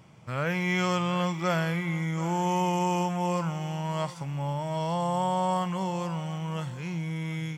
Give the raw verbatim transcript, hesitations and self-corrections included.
حي القيوم الرحمن الرحيم